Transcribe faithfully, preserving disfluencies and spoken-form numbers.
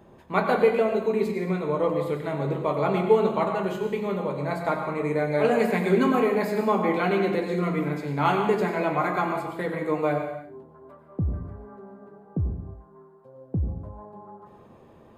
மற்ற அப்டேட்ல வந்து கூடிய சீக்கிரமே அந்த வரும் அப்படின்னு சொல்லிட்டு நம்ம எதிர்பார்க்கலாம். இப்போ அந்த படத்தோட ஷூட்டிங்கும் வந்து பார்த்தீங்கன்னா ஸ்டார்ட் பண்ணியிருக்காங்க. தேங்க்யூ. இந்த மாதிரி என்ன சினிமா அப்டேட்லாம் நீங்கள் தெரிஞ்சுக்கணும் அப்படின்னு நினச்சிங்கன்னா இந்த சேனலை மறக்காமல் சப்ஸ்கிரைப் பண்ணிக்கோங்க.